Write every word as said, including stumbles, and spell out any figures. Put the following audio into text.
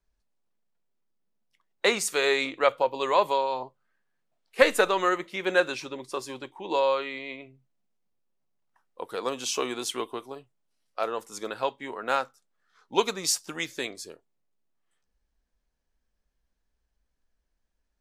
Eisvei Rav Papa L'Rava. Okay, let me just show you this real quickly. I don't know if this is going to help you or not. Look at these three things here.